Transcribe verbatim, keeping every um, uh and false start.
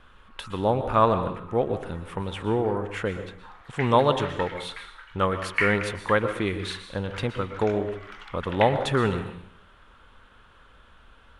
to the Long Parliament brought with him from his rural retreat little knowledge of books, no experience of great affairs, and a temper galled by the long tyranny